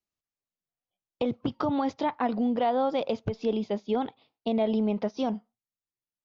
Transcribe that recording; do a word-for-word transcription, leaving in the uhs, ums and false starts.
El pico muestra algún grado de especialización en alimentación.